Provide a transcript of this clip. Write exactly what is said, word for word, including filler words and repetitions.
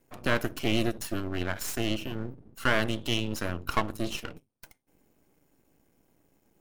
dedicated to relaxation, friendly games, and competition.